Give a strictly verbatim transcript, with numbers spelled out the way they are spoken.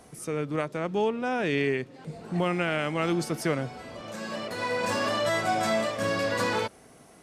È stata durata la bolla e buona, buona degustazione.